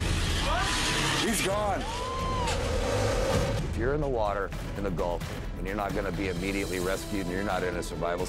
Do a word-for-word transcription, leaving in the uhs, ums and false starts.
He's gone. If you're in the water in the Gulf and you're not going to be immediately rescued and you're not in a survival